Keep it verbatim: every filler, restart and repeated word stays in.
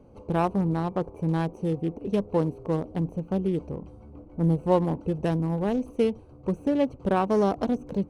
вправу на вакцинацію від японського енцефаліту. У новому Південному Уельсі посилять правила розкриття